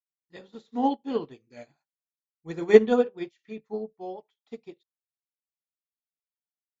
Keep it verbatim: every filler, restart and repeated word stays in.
There was a small building there, with a window at which people bought tickets.